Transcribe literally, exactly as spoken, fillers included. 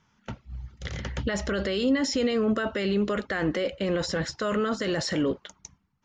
Las proteínas tienen un papel importante en los trastornos de la salud.